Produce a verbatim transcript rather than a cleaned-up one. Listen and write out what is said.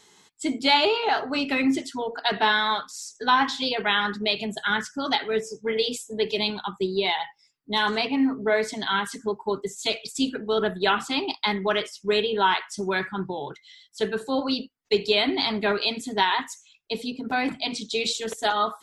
Today, we're going to talk about largely around Megan's article that was released at the beginning of the year. Now, Megan wrote an article called The Secret World of Yachting and What It's Really Like to Work on Board. So before we begin and go into that, if you can both introduce yourself